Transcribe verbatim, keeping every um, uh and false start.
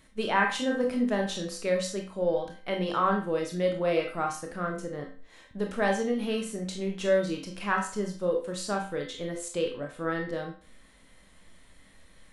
The action of the convention scarcely cold, and the envoys midway across the continent, the president hastened to New Jersey to cast his vote for suffrage in a state referendum.